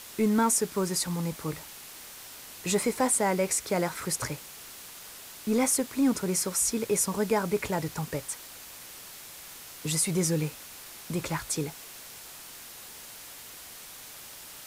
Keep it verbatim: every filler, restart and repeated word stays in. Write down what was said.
Une main se pose sur mon épaule. Je fais face à Alex qui a l'air frustré. Il a ce pli entre les sourcils et son regard d'éclat de tempête. « Je suis désolé », déclare-t-il.